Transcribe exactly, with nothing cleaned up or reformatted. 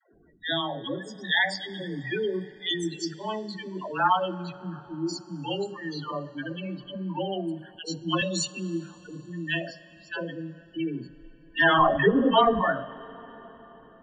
Now, what this is actually going to do is it's going to allow you to create some goals for yourself. You're going to make some goals of what you see within the next seven years. Now, here's the bottom part.